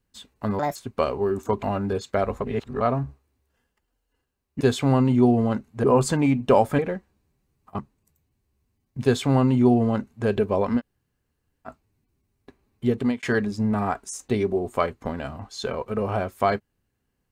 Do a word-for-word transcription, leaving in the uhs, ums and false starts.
on the list, but we're focused on this battle from the bottom. This one you'll want. You also need Dolphinator. Um, this one you'll want the development. You have to make sure it is not stable five point oh, so it'll have five.